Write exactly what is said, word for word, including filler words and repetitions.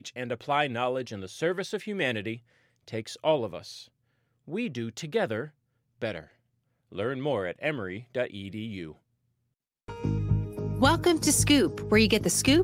and apply knowledge in the service of humanity takes all of us. We do together better. Learn more at emory dot e d u. Welcome to Scoop, where you get the scoop